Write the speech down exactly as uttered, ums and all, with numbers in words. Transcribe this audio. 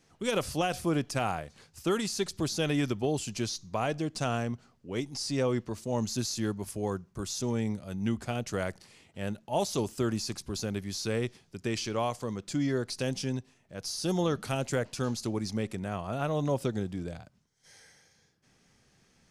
We got a flat-footed tie. thirty-six percent of you, the Bulls should just bide their time, wait and see how he performs this year before pursuing a new contract. And also thirty-six percent of you say that they should offer him a two-year extension at similar contract terms to what he's making now. I don't know if they're going to do that.